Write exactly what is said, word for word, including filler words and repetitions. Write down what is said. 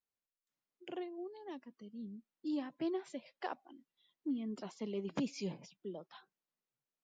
Reúnen a Catherine y apenas escapan, mientras el edificio explota.